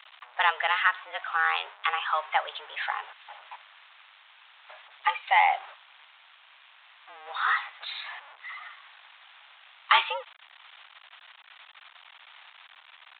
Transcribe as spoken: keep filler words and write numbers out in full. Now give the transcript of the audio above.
but I'm gonna have to decline, and I hope that we can be friends. I said, what? I think...